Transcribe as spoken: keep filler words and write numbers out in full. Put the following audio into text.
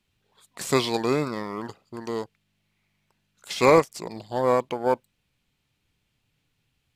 К сожалению, или, или к счастью, но это вот